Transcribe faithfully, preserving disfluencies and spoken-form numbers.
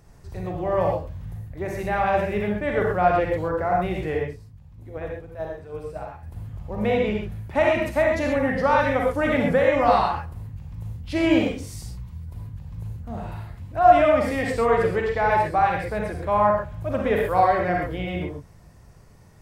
in the world. I guess he now has an even bigger project to work on these days. Go ahead and put that into a side. Or maybe pay attention when you're driving a friggin' Veyron. Jeez. Well, you always hear stories of rich guys who buy an expensive car, whether it be a Ferrari, Lamborghini,